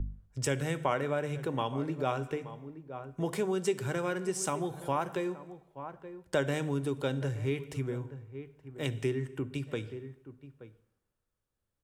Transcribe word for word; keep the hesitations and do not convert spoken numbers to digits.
जॾहिं पाड़े वारे हिक मामूली ॻाल्हि ते मूंखे मुंहिंजे घर वारनि जे साम्हूं ख़्वार कयो, तॾहिं मुंहिंजो कंधु हेठि थी वियो ऐं दिलि टुटी पई।